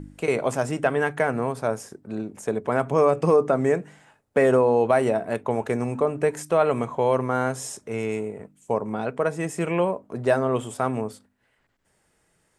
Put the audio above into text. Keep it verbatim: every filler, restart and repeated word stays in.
Que, o sea, sí, también acá, ¿no? O sea, s- l- se le pone apodo a todo también, pero vaya, eh, como que en un contexto a lo mejor más eh, formal, por así decirlo, ya no los usamos.